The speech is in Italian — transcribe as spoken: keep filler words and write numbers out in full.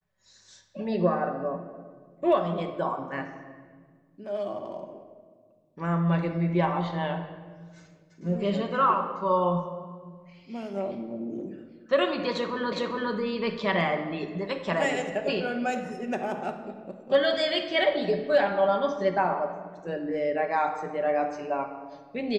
Mi guardo uomini e donne. No, Mamma che mi piace. Mi piace troppo. Madonna mia. Però mi piace quello, c'è quello dei vecchiarelli. Dei vecchiarelli, Eh, lo sì. immaginavo. Quello dei vecchierelli che poi hanno la nostra età, tutte le ragazze e dei ragazzi là. Quindi